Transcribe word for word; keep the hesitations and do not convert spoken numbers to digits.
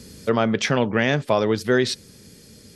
My maternal grandfather was very